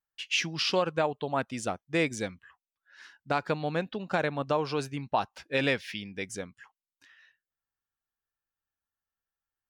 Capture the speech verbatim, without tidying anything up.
și ușor de automatizat. De exemplu, dacă în momentul în care mă dau jos din pat, elev fiind de exemplu,